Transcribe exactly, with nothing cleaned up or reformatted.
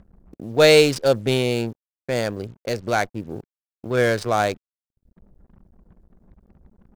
ways of being family as black people. Whereas like